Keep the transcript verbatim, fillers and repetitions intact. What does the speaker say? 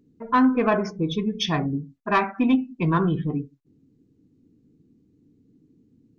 anche varie specie di uccelli, rettili e mammiferi.